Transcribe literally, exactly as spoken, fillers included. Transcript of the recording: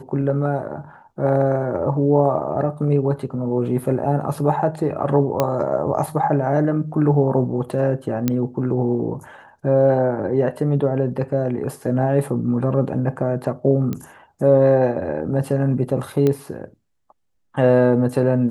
كلما آه، هو رقمي وتكنولوجي. فالآن أصبحت الرو... آه، أصبح العالم كله روبوتات يعني، وكله آه، يعتمد على الذكاء الاصطناعي. فبمجرد أنك تقوم آه، مثلا بتلخيص آه، مثلا